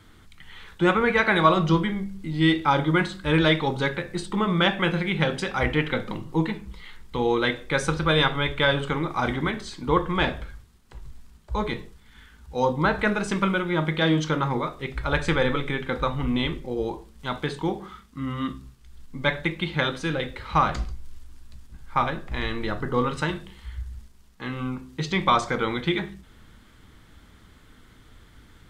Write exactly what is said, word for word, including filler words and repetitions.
तो यहाँ पे मैं क्या करने वाला हूँ, जो भी ये आर्ग्यूमेंट्स एरे लाइक ऑब्जेक्ट है इसको मैं मैप मेथड की हेल्प से आइटरेट करता हूँ। ओके, तो लाइक कैसे, सबसे पहले यहाँ पे मैं क्या यूज करूंगा, आर्ग्यूमेंट्स डॉट मैप। ओके, और मैप के अंदर सिंपल मेरे को यहाँ पे क्या यूज करना होगा, एक अलग से वेरिएबल क्रिएट करता हूँ नेम, और यहाँ पे इसको बैकटिक की हेल्प से लाइक हाई हाई एंड यहाँ पे dollar sign and string pass कर रहे होंगे। ठीक है,